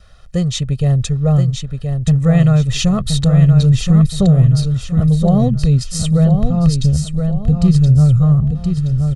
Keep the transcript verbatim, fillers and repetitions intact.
Then she began to run, then she began to and run, ran over sharp stones and through thorns, and the wild beasts ran past her, but did her no harm.